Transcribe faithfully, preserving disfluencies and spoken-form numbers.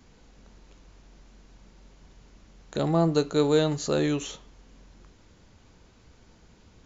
команда квн союз